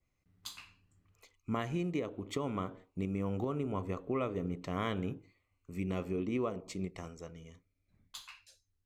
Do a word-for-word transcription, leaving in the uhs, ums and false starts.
Mahindi ya kuchoma ni miongoni mwa vyakula vya mitaani vinavyoliwa nchini Tanzania.